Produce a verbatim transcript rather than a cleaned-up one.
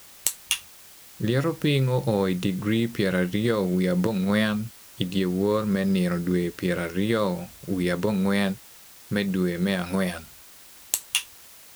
Lyetopiny o oo i digri pyeraryo wi abongwen I dyewor me nino dwe pyeraryo wi abongwen me dwe me angwen.